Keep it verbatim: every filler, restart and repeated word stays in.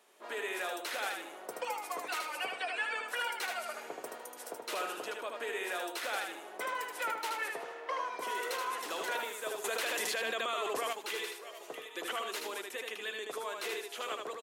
Pereira o Cari. Panunje pa Pereira o Cari. Organiza usakati shanda malo propagate. The crown is for the taking, let me go and get it. Tryna block